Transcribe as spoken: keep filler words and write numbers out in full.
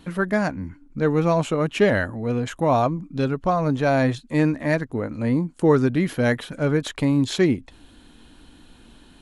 had forgotten. There was also a chair with a squab that apologized inadequately for the defects of its cane seat.